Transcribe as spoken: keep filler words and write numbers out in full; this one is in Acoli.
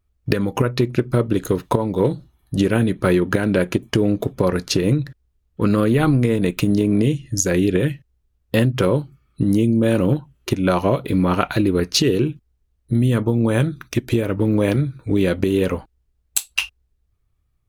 Democratic Republic of Congo, jirani pa Uganda ki tung kuporo ceng, uno yam ngene ki nying ni Zaire, ento nying meno ki loko i mwaka alip acel mia bongwen ki pyera bongwen wi abiro.